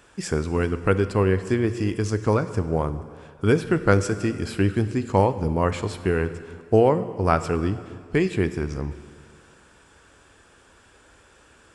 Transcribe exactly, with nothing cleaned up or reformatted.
He says where the predatory activity is a collective one. This propensity is frequently called the martial spirit, or, latterly, patriotism.